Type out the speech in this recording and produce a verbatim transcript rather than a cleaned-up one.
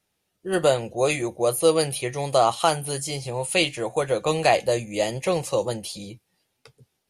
日本国与国字问题中的汉字进行废止或者更改的语言政策问题